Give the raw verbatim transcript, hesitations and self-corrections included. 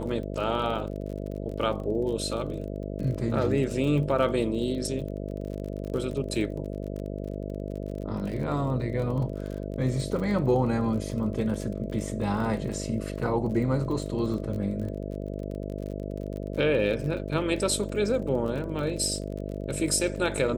movimentar, comprar bolo, sabe? Entendi. Ali vim, parabenize, coisa do tipo. Ah, legal, legal. Mas isso também é bom, né, mano? Se manter na simplicidade, assim, fica algo bem mais gostoso também, né? É, realmente a surpresa é bom, né? Mas eu fico sempre naquela,